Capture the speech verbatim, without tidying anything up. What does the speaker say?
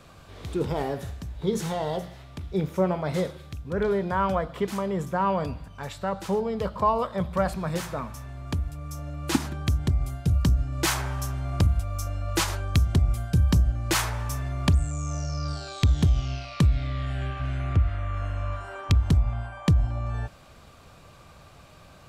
to have his head in front of my hip. Literally now I keep my knees down and I start pulling the collar and press my hip down.